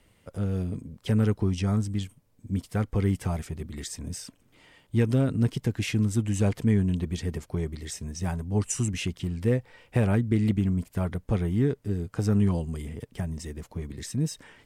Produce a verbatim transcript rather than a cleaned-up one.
e, kenara koyacağınız bir miktar parayı tarif edebilirsiniz. Ya da nakit akışınızı düzeltme yönünde bir hedef koyabilirsiniz. Yani borçsuz bir şekilde her ay belli bir miktarda parayı e, kazanıyor olmayı kendinize hedef koyabilirsiniz.